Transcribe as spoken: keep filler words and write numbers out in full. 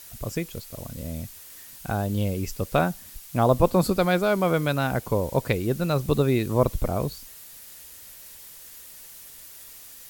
Asi čo stále nie je, a nie je istota. No ale potom sú tam aj zaujímavé mená ako, OK, jedenásťbodový Ward Prowse.